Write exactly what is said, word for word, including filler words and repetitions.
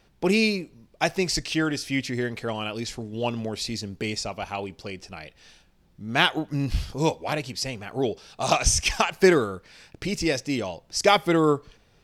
But he, I think, secured his future here in Carolina, at least for one more season based off of how he played tonight. Matt, oh, why do I keep saying Matt Rule? Uh, Scott Fitterer, P T S D, y'all. Scott Fitterer,